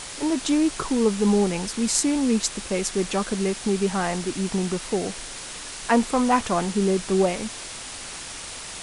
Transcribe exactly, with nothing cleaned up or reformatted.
In the dewy cool of the mornings we soon reached the place where Jock had left me behind the evening before, and from that on he led the way.